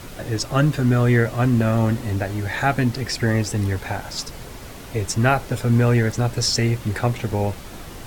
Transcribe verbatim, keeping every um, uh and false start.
that is unfamiliar, unknown, and that you haven't experienced in your past. It's not the familiar, it's not the safe and comfortable